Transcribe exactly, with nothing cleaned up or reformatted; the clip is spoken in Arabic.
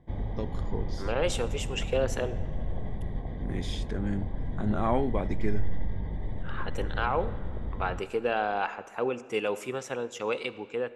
طبخ خاص. ماشي مفيش مشكلة، اسأل. ماشي تمام. هنقعه وبعد كده. هتنقعه بعد كده هتحاول ت- لو في مثلا شوائب وكده